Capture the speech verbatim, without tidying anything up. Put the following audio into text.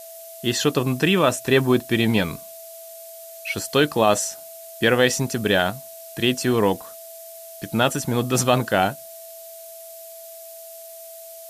Если что-то внутри вас требует перемен. Шестой класс, первое сентября, третий урок, пятнадцать минут до звонка.